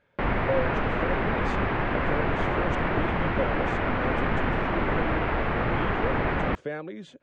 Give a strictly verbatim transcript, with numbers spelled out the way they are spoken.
Large phase occurs first baby bumps amounting to three hundred. We drove two families